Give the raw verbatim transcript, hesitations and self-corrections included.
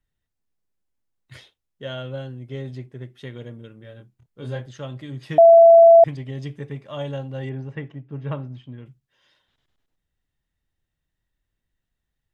Ya ben gelecekte pek bir şey göremiyorum yani. Özellikle şu anki ülke önce gelecekte pek aynı anda yerimize tekleyip duracağımızı düşünüyorum.